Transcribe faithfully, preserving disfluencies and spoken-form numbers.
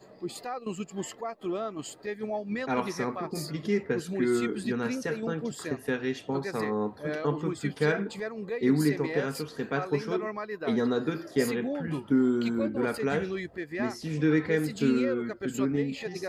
O Estado, nos últimos quatro anos, teve um aumento Alors, de repasses dos municípios de trinta e um por cento. Je pense, então, quer dizer, un truc un peu plus calme et où les températures seraient pas trop chaudes. Et il y en a d'autres qui aimeraient plus de, de la plage. Mais si je devais quand même te, te donner une piste,